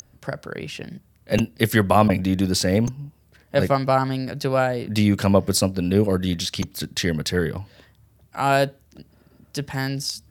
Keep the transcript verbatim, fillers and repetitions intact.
preparation. And if you're bombing, do you do the same? If like, I'm bombing, do I... Do you come up with something new, or do you just keep to, to your material? Uh, depends.